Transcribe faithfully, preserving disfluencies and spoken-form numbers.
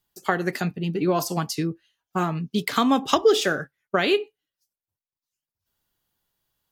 part of the company, but you also want to um, become a publisher, right?